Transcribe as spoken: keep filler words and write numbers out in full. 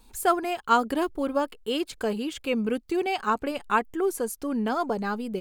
આપ સૌને આગ્રહપૂર્વક એ જ કહીશ કે મૃત્યુને આપણે આટલું સસ્તું ન બનાવી